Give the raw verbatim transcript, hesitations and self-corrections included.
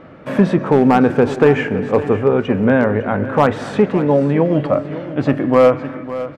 physical manifestation of the Virgin Mary and Christ sitting on the altar, as if it were